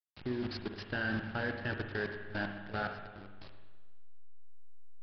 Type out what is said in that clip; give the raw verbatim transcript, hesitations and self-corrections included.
Tubes withstand higher temperatures than glass tubes.